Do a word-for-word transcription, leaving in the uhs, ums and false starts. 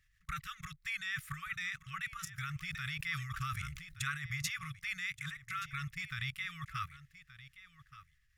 પ્રથમ વૃત્તિને ફ્રોઈડે ઓડિપસ ગ્રંથિ તરીકે ઓળખાવી, જ્યારે બીજી વૃત્તિને ઇલેક્ટ્રા ગ્રંથિ તરીકે ઓળખાવી.